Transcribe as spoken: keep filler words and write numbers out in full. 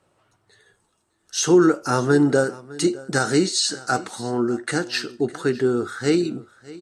Saul Armendariz apprend le catch auprès de Ray